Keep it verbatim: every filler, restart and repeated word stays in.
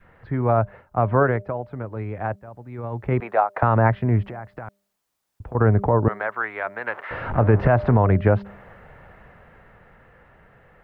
to uh, a verdict ultimately at W O K B dot com. Action News Jack Stein, reporter in the courtroom every uh, minute of the testimony. Just